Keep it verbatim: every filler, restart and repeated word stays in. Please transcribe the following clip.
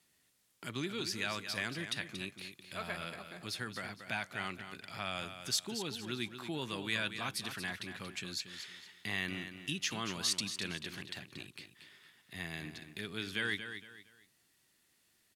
I believe it was the Alexander technique, uh, okay, okay. was her ba- background. Uh, the school was really cool, though. We had lots of different acting coaches, and each one was steeped in a different technique. And it was very